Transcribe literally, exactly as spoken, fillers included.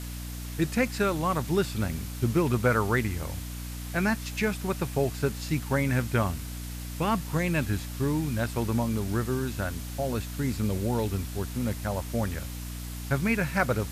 It takes a lot of listening to build a better radio, and that's just what the folks at C. Crane have done. Bob Crane and his crew, nestled among the rivers and tallest trees in the world in Fortuna, California, have made a habit of